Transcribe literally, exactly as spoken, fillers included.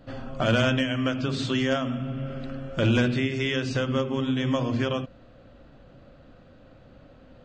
على نعمة الصيام التي هي سبب لمغفرة